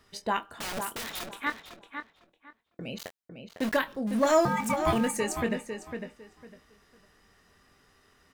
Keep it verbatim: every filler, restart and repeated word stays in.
dot com slash information. We've got loads of bonuses for this. For this. For this.